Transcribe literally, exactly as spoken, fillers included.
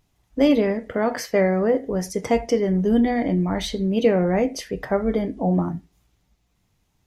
Later, peroxspheroite was detected in lunar and Martian meteorites recovered in Oman.